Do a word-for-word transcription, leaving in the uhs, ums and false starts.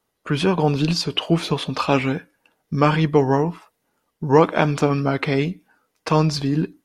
Plusieurs grandes villes se trouvent sur son trajet: Maryborough, Rockhampton Macay, Townsville